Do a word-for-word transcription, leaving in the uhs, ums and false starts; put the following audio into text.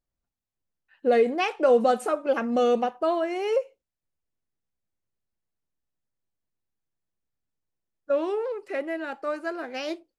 Lấy nét đồ vật xong làm mờ mặt tôi ấy. Đúng, thế nên là tôi rất là ghét.